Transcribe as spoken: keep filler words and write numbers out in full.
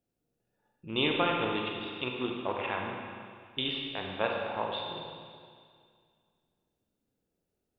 Nearby villages include Oakham, East and West Horsley.